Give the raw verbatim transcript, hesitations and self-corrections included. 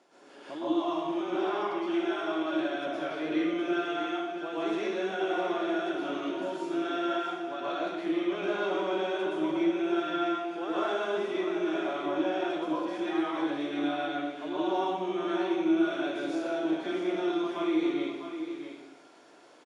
اللهم أعطنا ولا تحرمنا، وزدنا ولا تنقصنا، وأكرمنا ولا تهنا، وآثرنا ولا تؤثر علينا. اللهم إنا نسألك من الخير